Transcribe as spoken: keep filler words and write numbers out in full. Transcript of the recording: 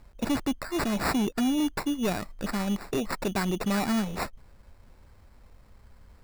It is because I see only too well that I am forced to bandage my eyes.